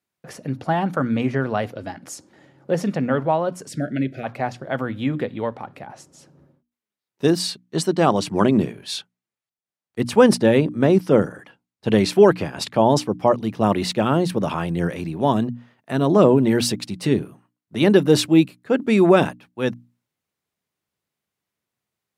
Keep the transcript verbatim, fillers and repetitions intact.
and plan for major life events. Listen to NerdWallet's Smart Money Podcast wherever you get your podcasts. This is the Dallas Morning News. It's Wednesday, May third. Today's forecast calls for partly cloudy skies with a high near eighty-one and a low near sixty-two. The end of this week could be wet with